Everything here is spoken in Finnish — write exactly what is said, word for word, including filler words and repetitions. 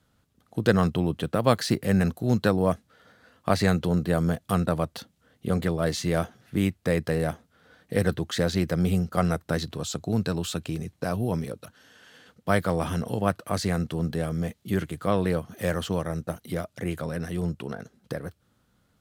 Kuten on tullut jo tavaksi ennen kuuntelua, asiantuntijamme antavat jonkinlaisia viitteitä ja ehdotuksia siitä, mihin kannattaisi tuossa kuuntelussa kiinnittää huomiota. Paikallahan ovat asiantuntijamme Jyrki Kallio, Eero Suoranta ja Riika-Leena Juntunen. Tervetuloa.